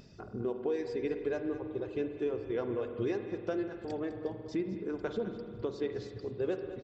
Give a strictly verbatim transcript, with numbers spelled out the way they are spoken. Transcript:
no puede seguir esperando porque la gente, digamos, los estudiantes están en estos momentos sin educación. Entonces es un deber